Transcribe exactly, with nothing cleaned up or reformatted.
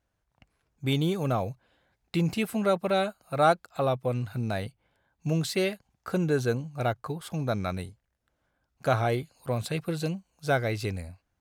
बिनि उनाव, दिन्थिफुंग्राफोरा राग अलापन होननाय मुंसे खोन्दोजों रागखौ संदाननानै, गाहाय रनसायफोरजों जागाय जेनो।